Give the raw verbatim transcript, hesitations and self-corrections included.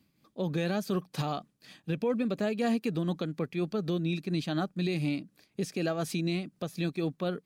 और गहरा सुर्ख था। रिपोर्ट में बताया गया है कि दोनों कनपट्टियों पर दो नील के निशानात मिले हैं। इसके अलावा सीने, पसलियों के ऊपर